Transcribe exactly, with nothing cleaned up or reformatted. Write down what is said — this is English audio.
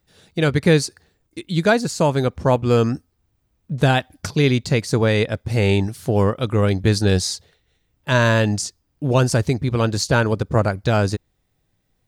You know, because you guys are solving a problem that clearly takes away a pain for a growing business. And once I think people understand what the product does,